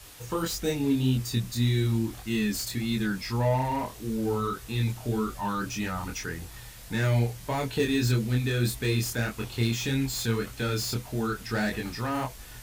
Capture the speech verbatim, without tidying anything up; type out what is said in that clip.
The first thing we need to do is to either draw or import our geometry. Now, Bobcat is a Windows-based application, so it does support drag and drop,